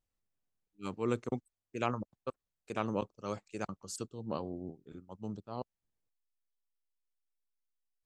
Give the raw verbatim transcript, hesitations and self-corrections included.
بقول لك ممكن تحكي لي عنهم اكتر، احكي لي عنهم اكتر او احكي لي عن قصتهم او المضمون بتاعهم.